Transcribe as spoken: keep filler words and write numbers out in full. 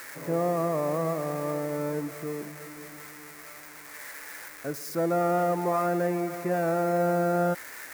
السلام عليك